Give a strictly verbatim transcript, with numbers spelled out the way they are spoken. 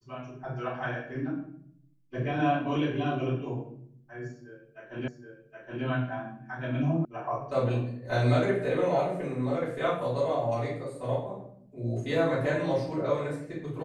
بقى نشوف حد راح هيحكي لنا. لكن انا بقول لك اللي انا جربتهم، عايز اكلمك اكلمك عن حاجه منهم راحات. طب ال- المغرب تقريبا، انا عارف ان المغرب فيها حضارة عريقة الصراحة، وفيها مكان مشهور قوي ناس كتير بتروح